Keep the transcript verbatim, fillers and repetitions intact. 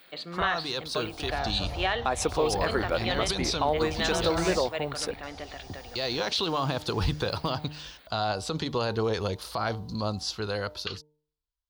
Probably episode fifty. I suppose everybody must be always just a little homesick. Yeah, you actually won't have to wait that long. Uh, some people had to wait like five months for their episodes.